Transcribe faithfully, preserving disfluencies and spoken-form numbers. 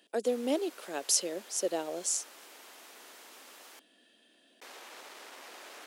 "Are there many crabs here?" said Alice.